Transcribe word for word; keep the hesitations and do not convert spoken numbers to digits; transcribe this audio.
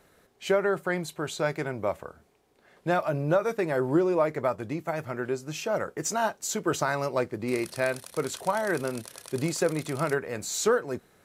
Shutter, frames per second, and buffer. Now, another thing I really like about the D five hundred is the shutter. It's not super silent like the D eight ten, but it's quieter than the D seventy-two hundred and certainly